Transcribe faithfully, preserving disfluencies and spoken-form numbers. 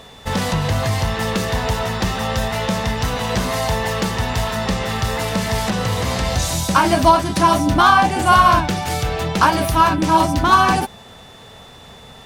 Alle Worte tausendmal gesagt, alle Fragen tausendmal gefragt.